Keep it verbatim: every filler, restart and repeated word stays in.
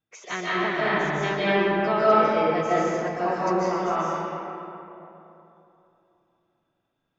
and it is now regarded as a cult classic.